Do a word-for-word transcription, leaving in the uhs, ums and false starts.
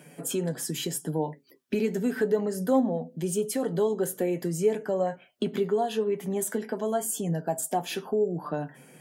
их существо. Перед выходом из дому визитер долго стоит у зеркала и приглаживает несколько волосинок, отставших у уха.